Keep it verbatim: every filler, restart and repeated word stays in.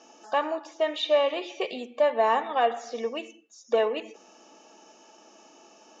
taqamut tamcarekt yettabaɛen ɣer tselwit n tesdawit n Tefriqt.